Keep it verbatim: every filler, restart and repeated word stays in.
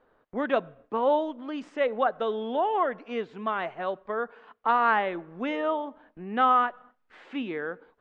We're to boldly say what? The Lord is my helper. I will not fear.